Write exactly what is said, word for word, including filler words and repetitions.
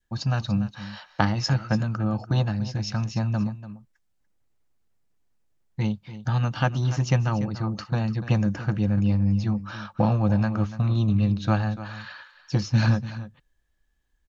我是那种白色和那个灰蓝色相间的嘛。对，然后呢，他第一次见到我就突然就变得特别的粘人，就往我的那个风衣里面钻，就是